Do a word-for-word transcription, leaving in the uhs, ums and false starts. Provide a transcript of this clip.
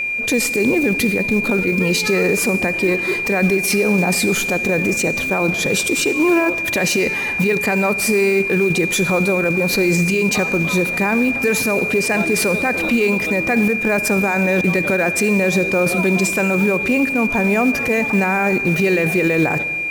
Czysty. Nie wiem, czy w jakimkolwiek mieście są takie tradycje. U nas już ta tradycja trwa od sześciu siedmiu lat. W czasie Wielkanocy ludzie przychodzą, robią sobie zdjęcia pod drzewkami. Zresztą piesanki są tak piękne, tak wypracowane i dekoracyjne, że to będzie stanowiło piękną pamiątkę na wiele, wiele lat.